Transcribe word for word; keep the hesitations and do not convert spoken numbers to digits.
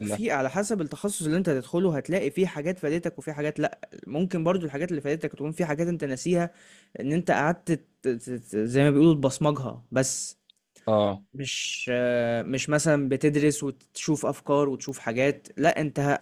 لا. في على حسب التخصص اللي انت هتدخله هتلاقي فيه حاجات فادتك وفي حاجات لا. ممكن برضو الحاجات اللي فادتك تكون في حاجات انت ناسيها، ان انت قعدت ت- ت- ت- زي ما بيقولوا تبصمجها بس. اه. مش آه، مش مثلا بتدرس وتشوف افكار وتشوف حاجات، لا انت